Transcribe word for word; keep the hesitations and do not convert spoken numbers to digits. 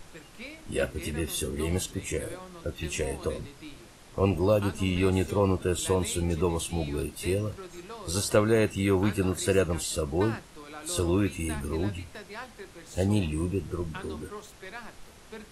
«Я по тебе все время скучаю», — отвечает он. Он гладит ее нетронутое солнцем медово-смуглое тело, заставляет ее вытянуться рядом с собой, целует ей груди. Они любят друг друга.